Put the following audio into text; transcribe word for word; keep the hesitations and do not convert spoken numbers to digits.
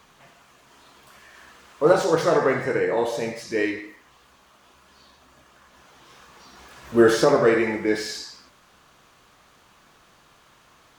Well, that's what we're celebrating today, All Saints' Day. We're celebrating this